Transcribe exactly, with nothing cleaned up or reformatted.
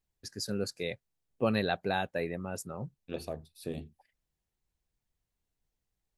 que son los que ponen la plata y demás, ¿no? Exacto, sí.